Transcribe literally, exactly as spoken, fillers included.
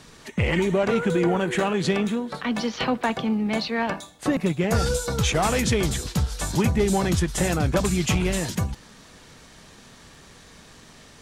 Anybody could be one of Charlie's Angels? I just hope I can measure up. Think again. Charlie's Angels. Weekday mornings at ten on W G N.